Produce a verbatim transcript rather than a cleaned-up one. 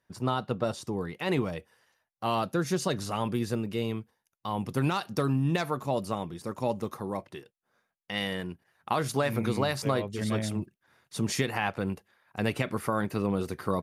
It's not the best story. Anyway, uh, there's just like zombies in the game, um, but they're not. They're never called zombies. They're called the Corrupted. And I was just laughing because mm, last night just like some some shit happened, and they kept referring to them as the Corrupted.